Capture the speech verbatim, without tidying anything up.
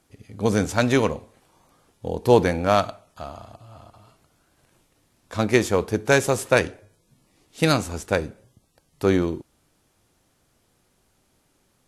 午前さんじごろ、東電が関係者を撤退させたい、避難させたいという